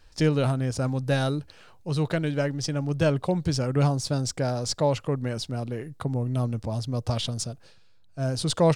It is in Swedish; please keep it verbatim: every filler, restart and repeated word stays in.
Tilder, han är så här modell. Och så åker han iväg med sina modellkompisar. Och då är han svenska Skarsgård med, som jag aldrig kommer ihåg namnet på. Han som har Tarzan sen. Så Skarsgård